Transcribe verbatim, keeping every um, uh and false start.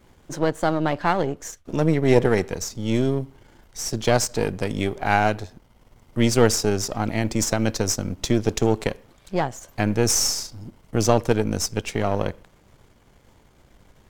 with some of my colleagues. Let me reiterate this. You suggested that you add resources on anti-Semitism to the toolkit. Yes. And this resulted in this vitriolic